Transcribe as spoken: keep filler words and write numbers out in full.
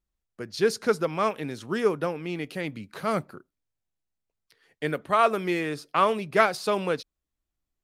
But just because the mountain is real don't mean it can't be conquered. And the problem is I only got so much